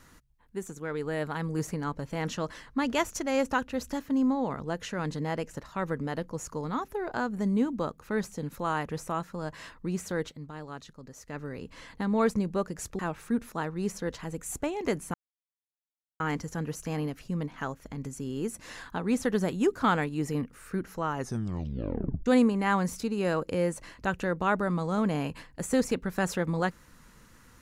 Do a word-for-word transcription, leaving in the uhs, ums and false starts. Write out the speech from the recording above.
This is Where We Live. I'm Lucy Nalpathanchil. My guest today is Doctor Stephanie Moore, lecturer on genetics at Harvard Medical School and author of the new book, First in Fly, Drosophila Research and Biological Discovery. Now, Moore's new book explores how fruit fly research has expanded scientists' understanding of human health and disease. Uh, researchers at UConn are using fruit flies in their work. Joining me now in studio is Doctor Barbara Maloney, Associate Professor of Molecular